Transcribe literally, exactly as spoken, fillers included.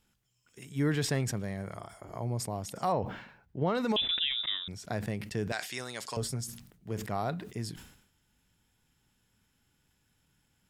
you were just saying something. I, I almost lost it. Oh, one of the most things I think to that feeling of closeness with God is